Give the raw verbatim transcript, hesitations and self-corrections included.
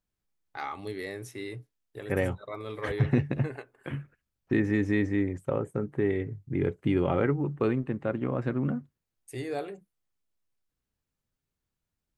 Ah, muy bien, sí. Ya le estás creo. agarrando el rollo. Sí, sí, sí, sí, está bastante divertido. A ver, ¿puedo intentar yo hacer una? Sí, dale.